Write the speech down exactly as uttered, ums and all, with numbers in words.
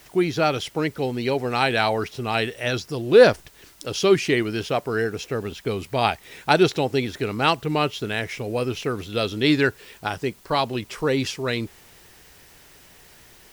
squeeze out a sprinkle in the overnight hours tonight as the lift associated with this upper air disturbance goes by. I just don't think it's going to amount to much. The National Weather Service doesn't either. I think probably trace rain